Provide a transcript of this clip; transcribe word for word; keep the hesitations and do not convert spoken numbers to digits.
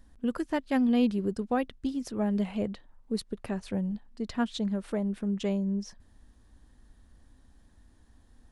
"Look at that young lady with the white beads around her head," whispered Catherine, detaching her friend from Jane's.